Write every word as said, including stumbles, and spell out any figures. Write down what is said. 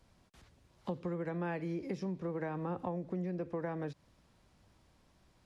El programari és un programa o un conjunt de programes